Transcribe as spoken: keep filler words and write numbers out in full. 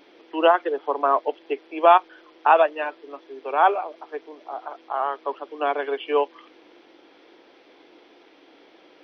que de forma objectiva ha danyat el nostre litoral, ha, fet un, ha, ha causat una regressió